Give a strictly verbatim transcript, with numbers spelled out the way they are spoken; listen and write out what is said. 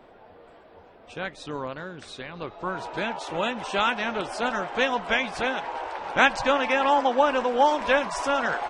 Checks the runners and the first pitch. Swing shot into center field, base hit. That's going to get all the way to the wall, dead center.